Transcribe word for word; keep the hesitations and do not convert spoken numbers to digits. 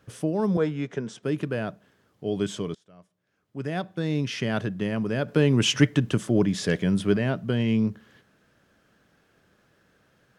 A forum where you can speak about all this sort of stuff without being shouted down, without being restricted to forty seconds, without being